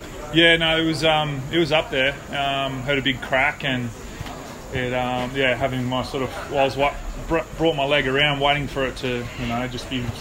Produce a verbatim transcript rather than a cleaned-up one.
Yeah, no, it was um, it was up there. Um, heard a big crack, and it um, yeah, having my sort of, well, I was what brought my leg around, waiting for it to, you know, just be